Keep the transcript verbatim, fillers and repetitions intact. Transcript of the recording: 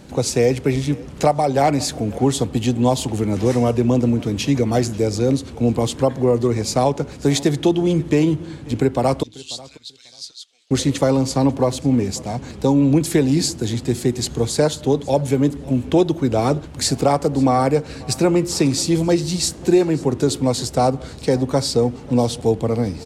com a SEAD para a gente trabalhar nesse concurso, a pedido do nosso governador, é uma demanda muito antiga, mais de dez anos, como o nosso próprio governador ressalta. Então a gente teve todo o empenho de preparar todos os curso que a gente vai lançar no próximo mês, tá? Então, muito feliz da gente ter feito esse processo todo, obviamente com todo cuidado, porque se trata de uma área extremamente sensível, mas de extrema importância para o nosso estado, que é a educação do nosso povo paranaense.